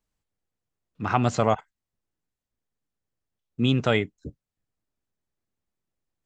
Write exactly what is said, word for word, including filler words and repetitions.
محمد صلاح. مين طيب؟